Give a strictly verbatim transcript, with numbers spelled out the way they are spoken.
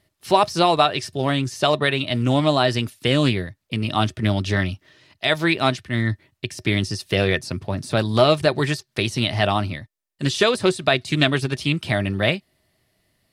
Flops is all about exploring, celebrating, and normalizing failure in the entrepreneurial journey. Every entrepreneur experiences failure at some point, so I love that we're just facing it head on here. And the show is hosted by two members of the team, Karen and Ray.